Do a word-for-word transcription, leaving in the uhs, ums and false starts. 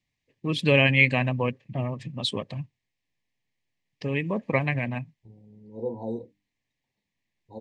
उस दौरान ये गाना बहुत फेमस हुआ था। तो ये बहुत पुराना गाना है। हम्म, अरे भाई, भाई